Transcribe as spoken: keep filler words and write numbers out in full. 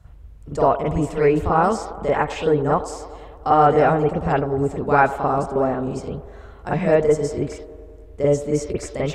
.m p three files. They're actually not. Uh, they're only compatible with the W A V files the way I'm using. I heard there's this, ex there's this extension